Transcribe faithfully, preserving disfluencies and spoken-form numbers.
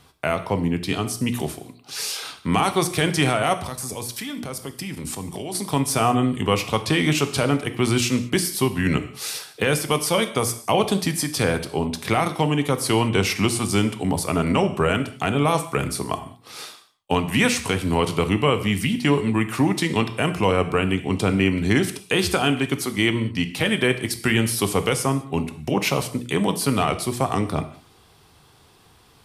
R-Community ans Mikrofon. Markus kennt die H R-Praxis aus vielen Perspektiven, von großen Konzernen über strategische Talent Acquisition bis zur Bühne. Er ist überzeugt, dass Authentizität und klare Kommunikation der Schlüssel sind, um aus einer No-Brand eine Love-Brand zu machen. Und wir sprechen heute darüber, wie Video im Recruiting- und Employer-Branding-Unternehmen hilft, echte Einblicke zu geben, die Candidate Experience zu verbessern und Botschaften emotional zu verankern.